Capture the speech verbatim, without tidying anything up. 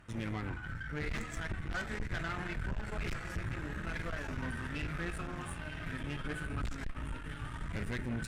mi hermano? Pues aquí ganaba muy poco y sé que me arriba de los dos mil pesos, tres mil pesos más o menos. Perfecto, muchas